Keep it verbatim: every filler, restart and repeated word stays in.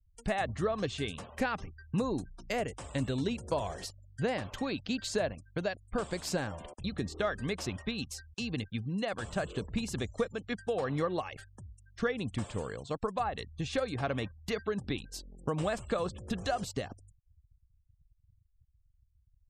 Pad drum machine. Copy, move, edit, and delete bars. Then tweak each setting for that perfect sound. You can start mixing beats even if you've never touched a piece of equipment before in your life. Training tutorials are provided to show you how to make different beats, from West Coast to dubstep.